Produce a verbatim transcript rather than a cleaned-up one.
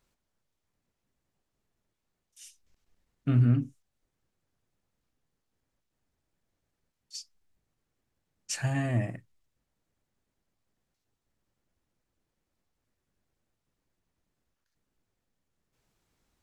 อือฮึใช่